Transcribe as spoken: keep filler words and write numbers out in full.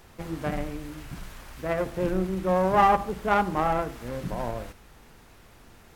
in vain. They'll soon go off the some other boy.